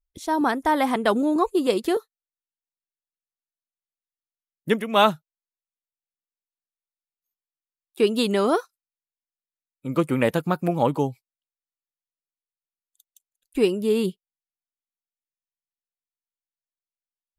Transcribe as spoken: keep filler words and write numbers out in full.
Sao mà anh ta lại hành động ngu ngốc như vậy chứ? Nhóm trưởng Ma. Chuyện gì nữa? Có chuyện này thắc mắc muốn hỏi cô. Chuyện gì?